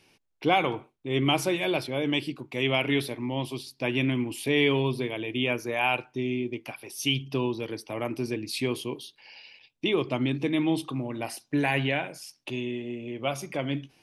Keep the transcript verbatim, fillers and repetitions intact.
Claro, eh, más allá de la Ciudad de México, que hay barrios hermosos, está lleno de museos, de galerías de arte, de cafecitos, de restaurantes deliciosos. Digo, también tenemos como las playas que básicamente